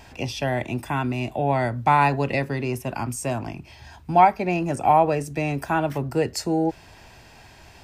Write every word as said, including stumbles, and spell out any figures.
and share and comment or buy whatever it is that I'm selling. Marketing has always been kind of a good tool.